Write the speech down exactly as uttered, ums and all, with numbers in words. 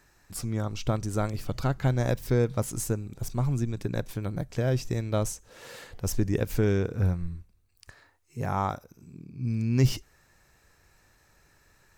zu mir am Stand, die sagen, ich vertrage keine Äpfel, was ist denn, was machen sie mit den Äpfeln? Dann erkläre ich denen das, dass wir die Äpfel ähm, ja nicht